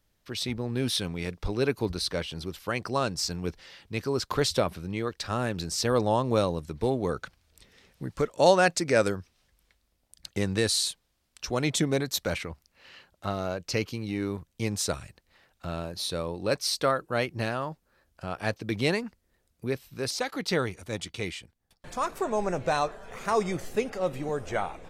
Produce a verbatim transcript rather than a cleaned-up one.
for Sibyl Newsom. We had political discussions with Frank Luntz and with Nicholas Kristof of the New York Times and Sarah Longwell of The Bulwark. We put all that together in this twenty-two minute special, uh, taking you inside. Uh, so let's start right now uh, at the beginning with the Secretary of Education. Talk for a moment about how you think of your job.